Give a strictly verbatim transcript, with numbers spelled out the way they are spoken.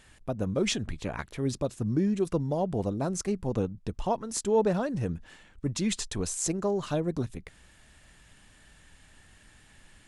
But the motion picture actor is but the mood of the mob or the landscape or the department store behind him, reduced to a single hieroglyphic.